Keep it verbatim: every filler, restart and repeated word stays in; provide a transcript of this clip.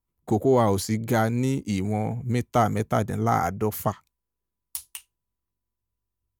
Cocoa House ga ní ìwọ̀n mítà mẹ́tàdínláàádọ́fà.